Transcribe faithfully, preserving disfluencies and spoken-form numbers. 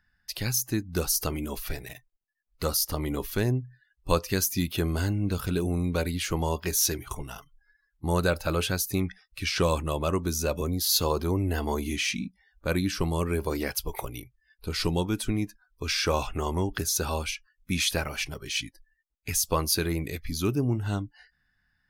پادکست داستامینوفنه. داستامینوفن پادکستی که من داخل اون برای شما قصه میخونم. ما در تلاش هستیم که شاهنامه رو به زبانی ساده و نمایشی برای شما روایت بکنیم تا شما بتونید با شاهنامه و قصه هاش بیشتر آشنا بشید. اسپانسر این اپیزودمون هم